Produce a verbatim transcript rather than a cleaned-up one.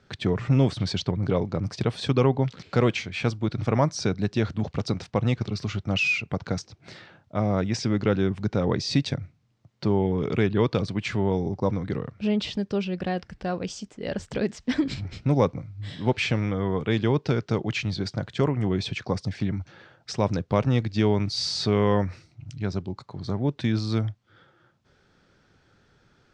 актер. Ну, в смысле, что он играл гангстеров всю дорогу. Короче, сейчас будет информация для тех двух процентов парней, которые слушают наш подкаст. Если вы играли в джи ти эй Vice City, то Рэй Лиотта озвучивал главного героя. Женщины тоже играют в джи ти эй Vice City, я расстрою тебя. Ну ладно. В общем, Рэй Лиотта — это очень известный актер. У него есть очень классный фильм «Славные парни», где он с... Я забыл, как его зовут, из...